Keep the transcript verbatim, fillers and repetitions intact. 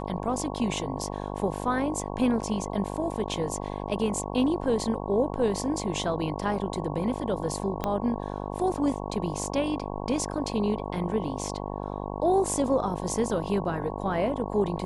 and prosecutions for fines, penalties and forfeitures against any person or persons who shall be entitled to the benefit of this full pardon, forthwith to be stayed, discontinued and released. All civil officers are hereby required, according to